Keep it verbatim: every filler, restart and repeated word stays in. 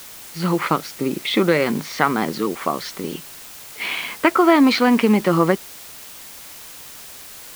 Zoufalství, všude jen samé zoufalství. Takové myšlenky mi toho večera